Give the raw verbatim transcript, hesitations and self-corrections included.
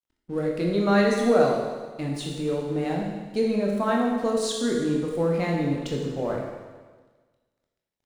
"Reckon you might as well," answered the old man, giving a final close scrutiny before handing it to the boy.